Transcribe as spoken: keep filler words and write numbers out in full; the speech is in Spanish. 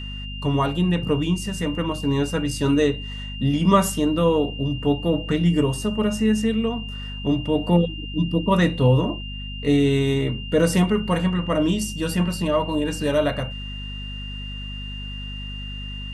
Como alguien de provincia, siempre hemos tenido esa visión de Lima siendo un poco peligrosa, por así decirlo, un poco, un poco de todo. Eh, pero siempre, por ejemplo, para mí, yo siempre soñaba con ir a estudiar a la